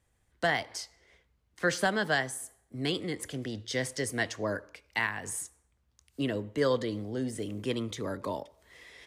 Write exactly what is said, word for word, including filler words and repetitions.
But for some of us, maintenance can be just as much work as, you know, building, losing, getting to our goal.